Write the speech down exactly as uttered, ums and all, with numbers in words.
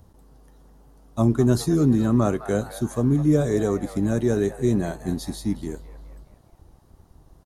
Aunque nacido en Dinamarca, su familia era originaria de Enna en Sicilia.